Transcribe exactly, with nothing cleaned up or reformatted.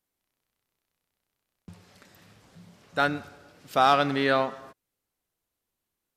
Dann fahren wir